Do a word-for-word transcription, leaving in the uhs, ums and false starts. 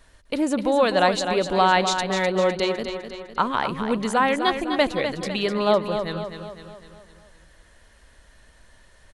It is a bore that I should be obliged to marry Lord David, I, who would desire nothing better than to be in love with him.